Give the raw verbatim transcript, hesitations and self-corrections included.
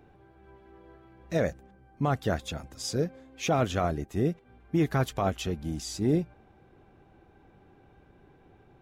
Evet, makyaj çantası, şarj aleti, birkaç parça giysi,